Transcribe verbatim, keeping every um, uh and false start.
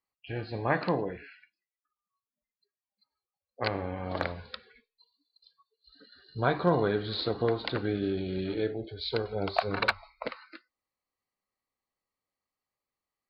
There's a microwave. Uh, microwave is supposed to be able to serve as a